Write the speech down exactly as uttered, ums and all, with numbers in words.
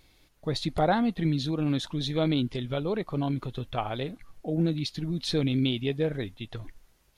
Questi parametri misurano esclusivamente il valore economico totale o una distribuzione media del reddito.